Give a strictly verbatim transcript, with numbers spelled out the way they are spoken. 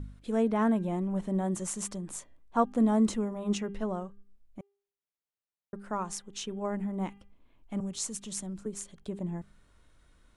He lay down again with the nun's assistance, helped the nun to arrange her pillow, and her cross which she wore in her neck, and which Sister Simplice had given her.